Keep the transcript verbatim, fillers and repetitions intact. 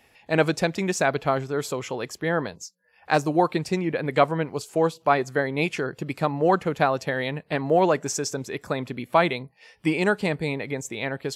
and of attempting to sabotage their social experiments. As the war continued and the government was forced by its very nature to become more totalitarian and more like the systems it claimed to be fighting, the inner campaign against the anarchist